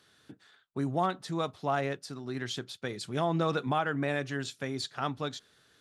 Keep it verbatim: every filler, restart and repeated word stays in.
We want to apply it to the leadership space. We all know that modern managers face complex